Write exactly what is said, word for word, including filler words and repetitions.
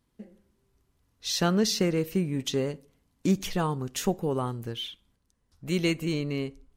şanı şerefi yüce, ikramı çok olandır. Dilediğini